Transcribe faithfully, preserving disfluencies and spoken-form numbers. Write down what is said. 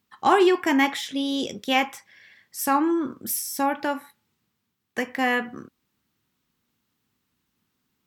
Or you can actually get some sort of like a